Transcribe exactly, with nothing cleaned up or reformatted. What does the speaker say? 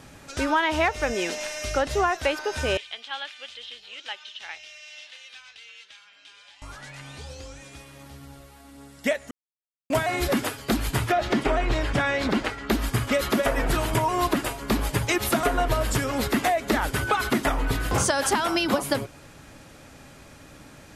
We want to hear from you. Go to our Facebook page and tell us what dishes you'd like to try. Get ready, cause it's raining time. Get ready to move. It's all about you. Hey, girl, back it up. So tell me, what's the